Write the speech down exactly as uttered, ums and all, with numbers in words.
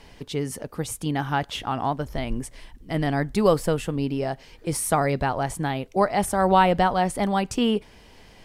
which is a Christina Hutch on all the things. And then our duo social media is Sorry About Last Night, or S R Y About Last N Y T.